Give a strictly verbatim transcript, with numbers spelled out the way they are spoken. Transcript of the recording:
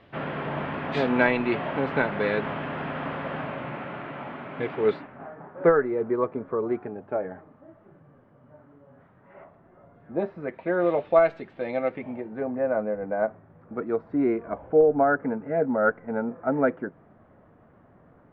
At ninety, that's not bad. If it was thirty, I'd be looking for a leak in the tire. This is a clear little plastic thing. I don't know if you can get zoomed in on there or not, but you'll see a, a full mark and an add mark, and an, unlike your